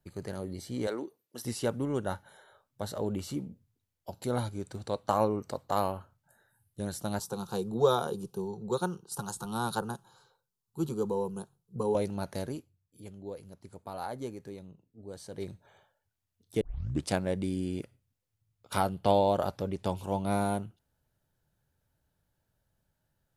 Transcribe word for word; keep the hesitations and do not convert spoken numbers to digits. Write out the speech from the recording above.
ikutin audisi, ya lu mesti siap dulu. Nah pas audisi oke okay lah gitu, total total jangan setengah-setengah kayak gua gitu. Gua kan setengah-setengah karena gua juga bawa bawain materi yang gua inget di kepala aja gitu, yang gua sering bercanda di kantor atau di tongkrongan.